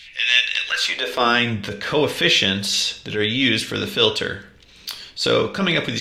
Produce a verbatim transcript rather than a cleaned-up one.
And then it lets you define the coefficients that are used for the filter. So coming up with these